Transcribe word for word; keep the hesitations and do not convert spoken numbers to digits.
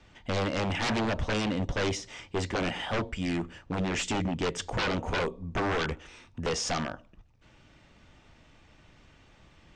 And, and having a plan in place is going to help you when your student gets quote-unquote bored this summer.